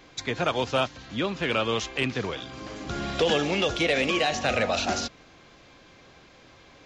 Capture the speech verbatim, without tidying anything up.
que Zaragoza y once grados en Teruel. Todo el mundo quiere venir a estas rebajas.